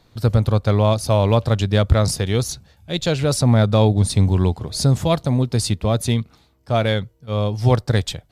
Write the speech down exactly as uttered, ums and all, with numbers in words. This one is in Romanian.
pentru a te lua sau a lua tragedia prea în serios. Aici aș vrea să mai adaug un singur lucru. Sunt foarte multe situații care uh, vor trece.